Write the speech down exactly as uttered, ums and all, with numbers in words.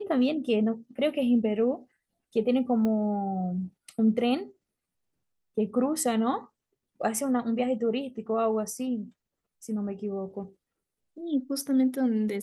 Y también que no, creo que es en Perú, que tiene como un tren que cruza, ¿no? Hace una- un viaje turístico o algo así, si no me equivoco. Y justamente donde